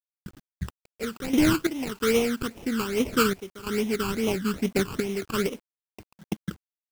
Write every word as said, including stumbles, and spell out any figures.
El cambio de temperatura en Paximades se necesita para mejorar la disipación de calor.